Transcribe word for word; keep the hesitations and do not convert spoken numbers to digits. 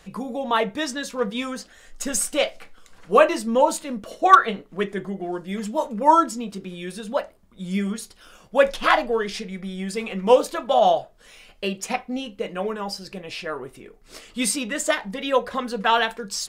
Google My Business reviews to stick. What is most important with the Google reviews? What words need to be used? Is what used? What categories should you be using? And most of all, a technique that no one else is going to share with you. You see, this video comes about after